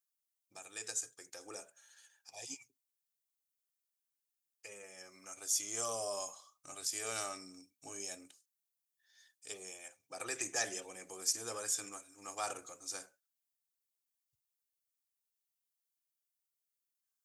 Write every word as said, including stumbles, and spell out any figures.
Barletta es espectacular. Ahí eh, nos recibió, nos recibieron muy bien. Eh, Barletta Italia, pone, porque si no te aparecen unos, unos barcos, no sé.